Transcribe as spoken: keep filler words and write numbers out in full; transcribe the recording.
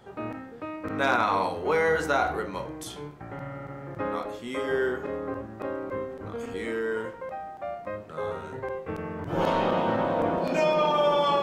Now, where's that remote? Not here, not here, not... No!